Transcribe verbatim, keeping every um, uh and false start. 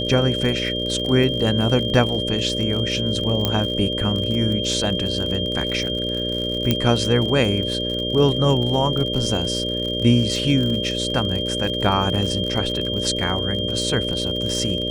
Jellyfish, squid, and other devilfish, the oceans will have become huge centers of infection, because their waves will no longer possess these huge stomachs that God has entrusted with scouring the surface of the sea.